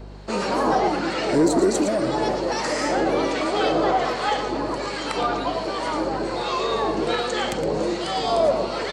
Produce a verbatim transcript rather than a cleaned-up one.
It's, it's fun.